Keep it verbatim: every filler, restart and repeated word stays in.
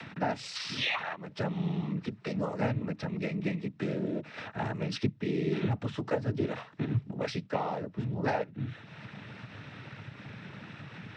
Nasihat macam kita tengok kan, macam geng-geng kita uh, main skipping, apa suka sajalah, berbasikal apa semua kan.